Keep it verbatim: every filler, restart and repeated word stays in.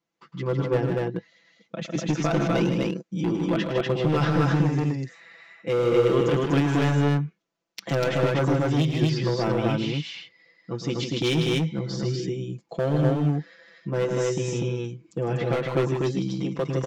de madrugada. Acho que isso me faz bem, e eu acho que eu vou continuar fazendo isso. É, outra coisa, eu acho que eu vou fazer vídeos novamente, não sei de que, não sei como, mas assim, eu acho que é uma coisa que tem potencial